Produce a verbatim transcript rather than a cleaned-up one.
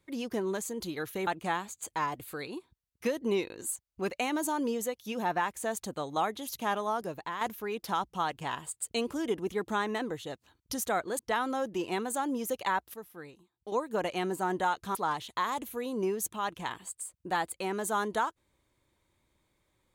You can listen to your favorite podcasts ad-free. Good news! With Amazon Music, you have access to the largest catalog of ad-free top podcasts included with your Prime membership. To start, list download the Amazon Music app for free or go to amazon.com slash ad-free news podcasts. That's Amazon dot com.